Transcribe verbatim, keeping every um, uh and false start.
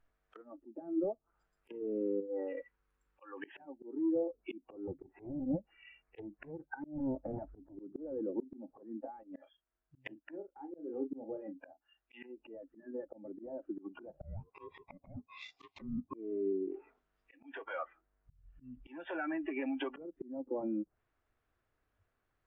pronosticando que por lo que se ha ocurrido y por lo que se viene, el peor año en la fruticultura de los últimos cuarenta años. El peor año de los últimos cuarenta. Es que al final de la convertibilidad la fruticultura está eh, es mucho peor. Y no solamente que es mucho peor, sino con